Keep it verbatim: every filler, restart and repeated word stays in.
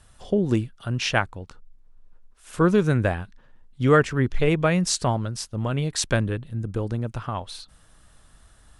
wholly unshackled. Further than that, you are to repay by installments the money expended in the building of the house.